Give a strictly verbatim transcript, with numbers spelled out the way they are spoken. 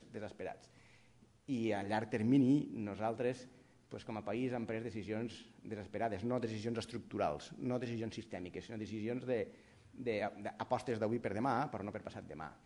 desesperats. I a llarg termini nosaltres, doncs, com a país, hem pres decisions desesperades, no decisions estructurals, no decisions sistèmiques, sinó decisions d'apostes d'avui per demà, però no per passat demà.